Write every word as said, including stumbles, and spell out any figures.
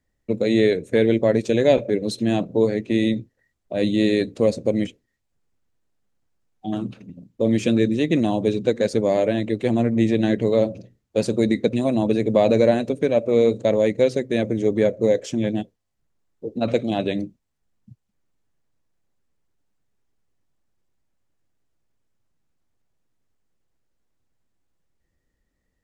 का ये farewell party चलेगा, फिर उसमें आपको है कि अ, ये थोड़ा सा परमिशन परमिशन दे दीजिए कि नौ बजे तक कैसे बाहर हैं, क्योंकि हमारा डीजे नाइट होगा। वैसे कोई दिक्कत नहीं होगा, नौ बजे के बाद अगर आए तो फिर आप अ, कार्रवाई कर सकते हैं, या फिर जो भी आपको एक्शन लेना है उतना तक में आ जाएंगे।